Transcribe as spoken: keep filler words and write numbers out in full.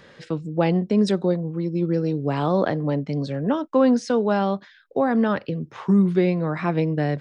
of when things are going really, really well and when things are not going so well, or I'm not improving or having the